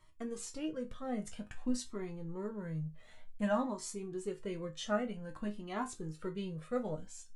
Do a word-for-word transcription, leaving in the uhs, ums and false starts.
and the stately pines kept whispering and murmuring. It almost seemed as if they were chiding the quaking aspens for being frivolous.